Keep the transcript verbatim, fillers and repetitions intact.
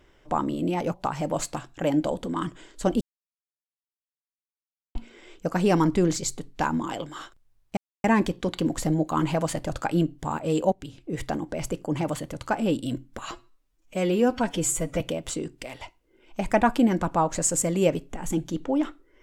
dopamiinia, jotta hevosta rentoutumaan. Se on joka hieman tylsistyttää maailmaa. Eräänkin tutkimuksen mukaan hevoset, jotka imppaa, ei opi yhtä nopeasti kuin hevoset, jotka ei imppaa. Eli jotakin se tekee psyykkeelle. Ehkä Dakinen tapauksessa se lievittää sen kipuja,